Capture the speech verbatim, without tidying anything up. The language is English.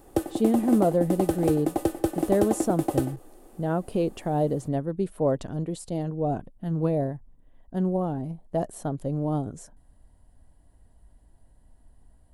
She and her mother had agreed that there was something. Now Kate tried as never before to understand what and where and why that something was.